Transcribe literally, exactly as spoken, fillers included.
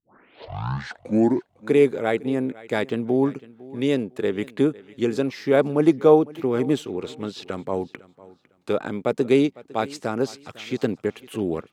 کوٚر Craig رایٹنین catch and bold, نِین ترٛےٚ وکٹہٕ ییٚلہِ زن شعیب ملک گوٚو ترٛوہٲیمِس اورس منٛز سٹمپ آوٹ تہٕ امہِ پتہٕ گٔیہِ پاکستانس اکشیٖتن پٮ۪ٹھ ژور۔